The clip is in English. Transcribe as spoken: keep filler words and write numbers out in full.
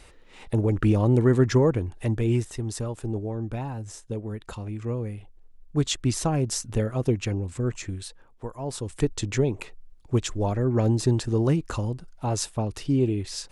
and went beyond the river Jordan, and bathed himself in the warm baths that were at Kaliroe, which, besides their other general virtues, were also fit to drink, which water runs into the lake called Asphaltiris,